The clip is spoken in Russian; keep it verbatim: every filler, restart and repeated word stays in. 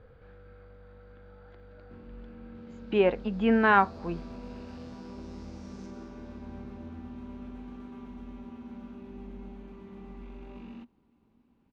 Сбер, иди нахуй.